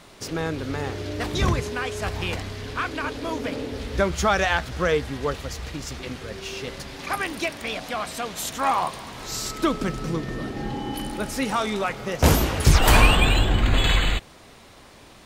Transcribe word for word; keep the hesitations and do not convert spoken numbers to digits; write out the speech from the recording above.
It's man to man. The view is nice up here. I'm not moving. Don't try to act brave, you worthless piece of inbred shit. Come and get me if you're so strong. Stupid blue blood. Let's see how you like this.